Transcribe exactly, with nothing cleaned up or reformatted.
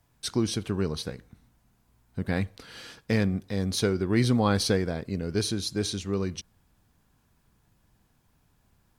exclusive to real estate. Okay. And, and so the reason why I say that, you know, this is, this is really